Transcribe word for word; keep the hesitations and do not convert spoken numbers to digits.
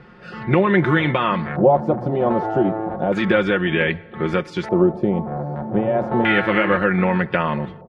Norman Greenbaum walks up to me on the street, as he does every day, because that's just the routine. And he asked me if I've ever heard of Norm Macdonald.